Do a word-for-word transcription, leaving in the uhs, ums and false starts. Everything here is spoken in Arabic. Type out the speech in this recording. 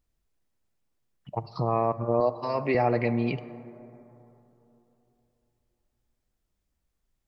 يا خرابي على جميل.